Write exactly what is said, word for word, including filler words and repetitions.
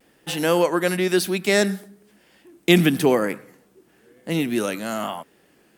You know what we're going to do this weekend? Inventory. I need to be like, oh,